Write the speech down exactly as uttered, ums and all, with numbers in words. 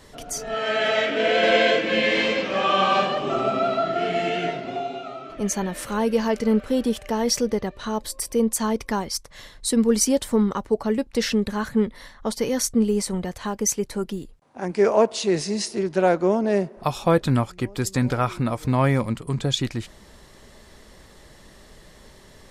In seiner freigehaltenen Predigt geißelte der Papst den Zeitgeist, symbolisiert vom apokalyptischen Drachen aus der ersten Lesung der Tagesliturgie. Auch heute noch gibt es den Drachen auf neue und unterschiedliche